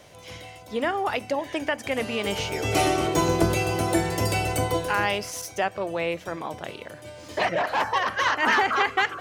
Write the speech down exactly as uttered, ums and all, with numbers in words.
You know, I don't think that's going to be an issue. I step away from Altair.